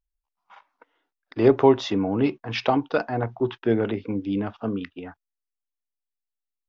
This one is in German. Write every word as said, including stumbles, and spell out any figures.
Leopold Simony entstammte einer gutbürgerlichen Wiener Familie.